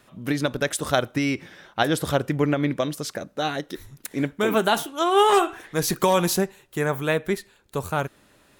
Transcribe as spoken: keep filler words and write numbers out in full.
βρεις να πετάξεις το χαρτί, αλλιώς το χαρτί μπορεί να μείνει πάνω στα σκατά. Και είναι πολύ... φαντάσου, να σηκώνεσαι και να βλέπεις το χαρτί